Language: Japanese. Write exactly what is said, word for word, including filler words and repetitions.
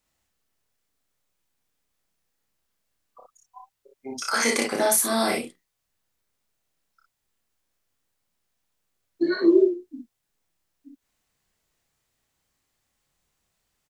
聞かせてください。うん